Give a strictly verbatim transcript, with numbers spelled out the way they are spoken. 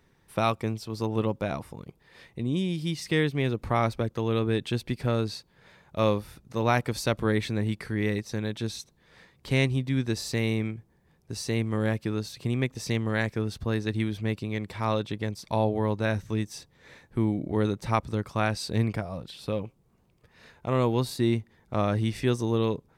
Falcons was a little baffling. And he, he scares me as a prospect a little bit just because of the lack of separation that he creates. And it just, can he do the same, the same miraculous, can he make the same miraculous plays that he was making in college against all-world athletes who were the top of their class in college? So, I don't know. We'll see. Uh, he feels a little,